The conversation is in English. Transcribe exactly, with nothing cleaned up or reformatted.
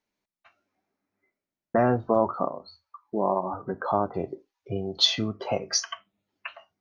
Band vocals were recorded in two takes.